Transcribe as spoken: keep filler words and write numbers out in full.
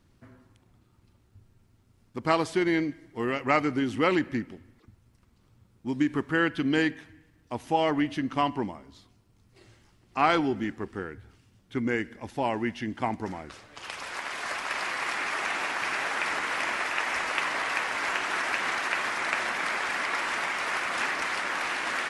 The Palestinian, or rather the Israeli people, will be prepared to make a far-reaching compromise. I will be prepared to make a far-reaching compromise.